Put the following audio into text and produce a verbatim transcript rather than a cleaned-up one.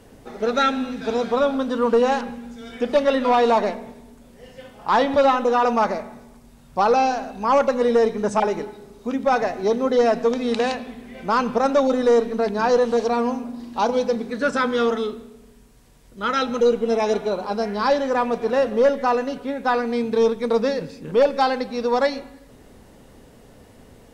பிரதம மந்திரியுடைய திட்டங்களின் வாயிலாக ஐம்பது ஆண்டு காலமாக பல மாவட்டங்களில் இருக்கின்ற சாலைகள், குறிப்பாக என்னுடைய தொகுதியில் நான் பிறந்த ஊரில் இருக்கின்ற ஞாயிறு என்ற கிராமம் அருமை தம்பி கிருஷ்ணசாமி அவர்கள் நாடாளுமன்ற உறுப்பினராக இருக்கிறார். அந்த ஞாயிறு கிராமத்தில் மேல் காலனி கீழ் காலனி என்று இருக்கின்றது. மேல் காலனிக்கு இதுவரை